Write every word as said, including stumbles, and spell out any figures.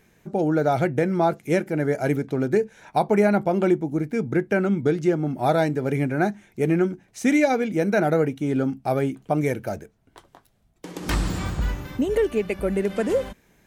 உள்ளதாக டென்மார்க் ஏற்கனவே அறிவித்துள்ளது. அப்படியான பங்களிப்பு குறித்து பிரிட்டனும் பெல்ஜியமும் ஆராய்ந்து வருகின்றன. எனினும் சிரியாவில் எந்த நடவடிக்கையிலும் அவை பங்கேற்காது. நீங்கள் கேட்டுக்கொண்டிருப்பது